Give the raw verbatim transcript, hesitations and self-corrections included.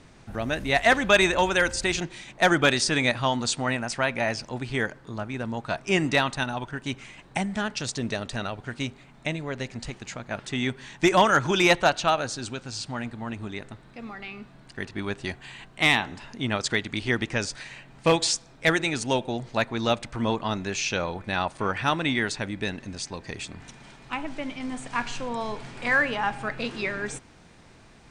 Brummett. Yeah, everybody over there at the station, everybody's sitting at home this morning. That's right, guys, over here, La Vida Mocha in downtown Albuquerque, and not just in downtown Albuquerque, anywhere they can take the truck out to you. The owner, Julieta Chavez, is with us this morning. Good morning, Julieta. Good morning. It's great to be with you. And, you know, it's great to be here because, folks, everything is local, like we love to promote on this show. Now, for how many years have you been in this location? I have been in this actual area for eight years.